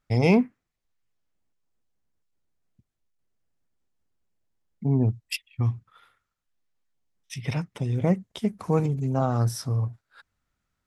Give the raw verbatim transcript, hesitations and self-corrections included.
Eh? Oh mio Dio. Si gratta le orecchie con il naso.